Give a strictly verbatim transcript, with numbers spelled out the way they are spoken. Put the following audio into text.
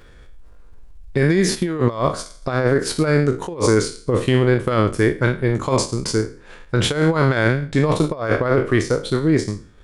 In these few remarks, I have explained the causes of human infirmity and inconstancy, and shown why men do not abide by the precepts of reason.